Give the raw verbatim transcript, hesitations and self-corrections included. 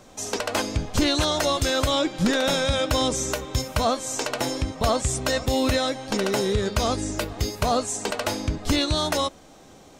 Kilova melake bas, bas, bas me burake bas, bas, kilova